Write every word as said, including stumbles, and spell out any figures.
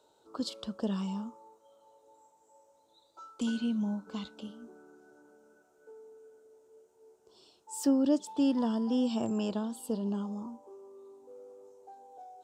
कुछ ठुकराया तेरे मोह करके। सूरज दी लाली है मेरा सिरनावा,